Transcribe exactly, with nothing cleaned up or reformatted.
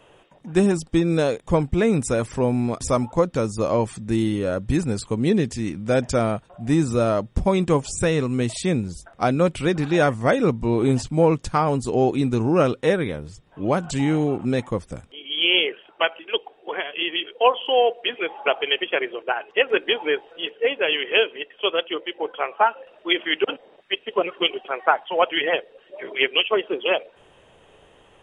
There has been uh, complaints uh, from some quarters of the uh, business community that uh, these uh, point-of-sale machines are not readily available in small towns or in the rural areas. What do you make of that? Yes, but look, also businesses are beneficiaries of that. As a business, it's either you have it so that your people transact, or if you don't, people are not going to transact. So what do you have? You have no choice as well.